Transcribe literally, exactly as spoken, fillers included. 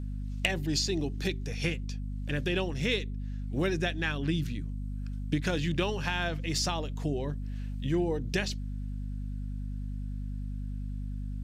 every single pick to hit. And if they don't hit, where does that now leave you? Because you don't have a solid core. You're desperate.